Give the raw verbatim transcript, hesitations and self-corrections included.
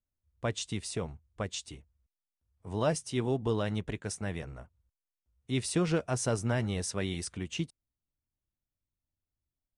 Почти всем, почти. Власть его была неприкосновенна. И все же осознание своей исключительности